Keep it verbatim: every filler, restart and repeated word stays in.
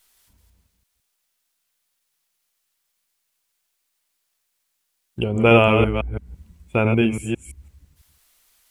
Gönder abi. Sendeyiz.